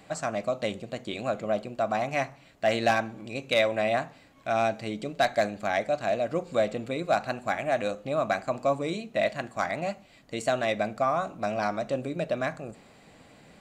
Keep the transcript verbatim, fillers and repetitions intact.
sau này có tiền chúng ta chuyển vào trong đây chúng ta bán ha. Tại vì làm những cái kèo này á à, thì chúng ta cần phải có thể là rút về trên ví và thanh khoản ra được. Nếu mà bạn không có ví để thanh khoản á thì sau này bạn có bạn làm ở trên ví MetaMask